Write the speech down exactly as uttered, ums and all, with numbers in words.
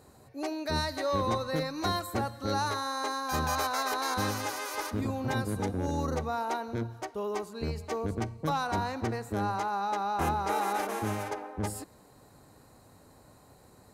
un gallo de Mazatlán y una Suburban, todos listos para empezar.